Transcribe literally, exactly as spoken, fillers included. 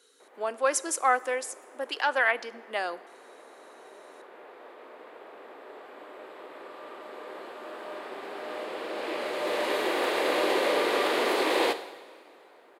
One voice was Arthur's, but the other I didn't know.